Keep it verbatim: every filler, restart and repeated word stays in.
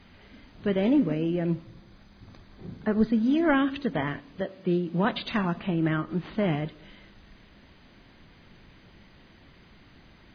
But anyway, um, it was a year after that that the Watchtower came out and said,